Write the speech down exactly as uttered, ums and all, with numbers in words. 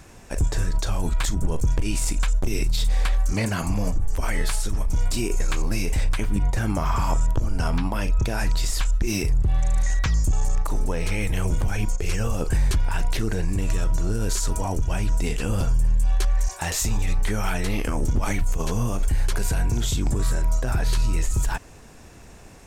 I to talk to a basic bitch. Man, I'm on fire, so I'm getting lit. Every time I hop on the mic, I just spit. Go ahead and wipe it up. I killed a nigga blood, so I wiped it up. I seen your girl, I didn't wipe her up, cause I knew she was a thought, she is tight.